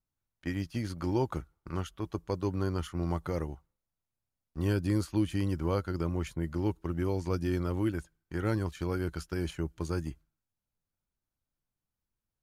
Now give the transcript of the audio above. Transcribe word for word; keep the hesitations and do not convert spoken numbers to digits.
Перейти с Глока на что-то подобное нашему Макарову. Ни один случай и не два, когда мощный Глок пробивал злодея на вылет и ранил человека, стоящего позади.